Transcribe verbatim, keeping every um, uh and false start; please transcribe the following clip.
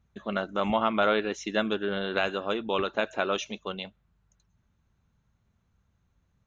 میکند و ما هم برای رسیدن به رده‌های بالاتر تلاش میکنیم.